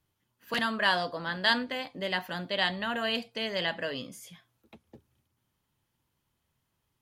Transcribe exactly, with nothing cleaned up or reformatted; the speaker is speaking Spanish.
Fue nombrado comandante de la frontera noroeste de la provincia.